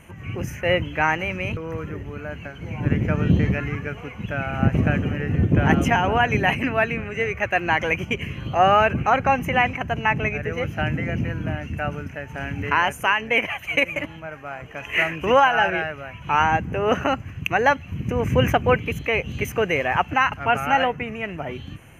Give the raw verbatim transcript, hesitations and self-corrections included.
उस गाने में तो जो बोला था, अरे क्या बोलते गली का कुत्ता शर्ट मेरे जूता। अच्छा वो वाली लाइन वाली मुझे भी खतरनाक लगी। और और कौन सी लाइन खतरनाक लगी तुझे? सांडे का तेल ना, क्या बोलता है सांडे? हाँ सांडे का तेल नंबर भाई, कसम वो वाला भी भाई। हाँ तो मतलब तू फुल सपोर्ट किसके किसको दे रहा है? अपना पर्सनल ओपिनियन भाई।